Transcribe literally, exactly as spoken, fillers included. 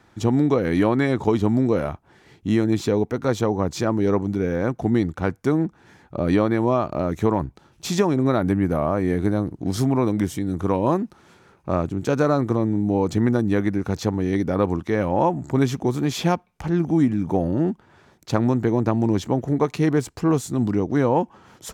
전문가예요. 연애의 거의 전문가야. 이현희 씨하고 백가 씨하고 같이 한번 여러분들의 고민, 갈등, 어, 연애와 어, 결혼, 치정 이런 건 안 됩니다. 예, 그냥 웃음으로 넘길 수 있는 그런 아, 좀 짜잘한 그런 뭐 재미난 이야기들 같이 한번 얘기 나눠볼게요. 보내실 곳은 샵 팔구일공, 장문 백 원, 단문 오십 원, 콩과 케이비에스 플러스는 무료고요.